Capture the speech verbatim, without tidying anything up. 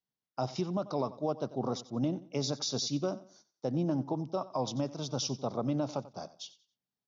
Afirma que la quota corresponent és excessiva tenint en compte els metres de soterrament afectats.